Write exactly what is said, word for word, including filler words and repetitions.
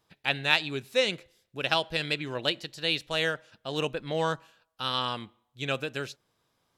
And that you would think would help him maybe relate to today's player a little bit more. Um, you know, that there's